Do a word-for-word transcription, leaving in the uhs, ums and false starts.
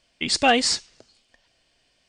space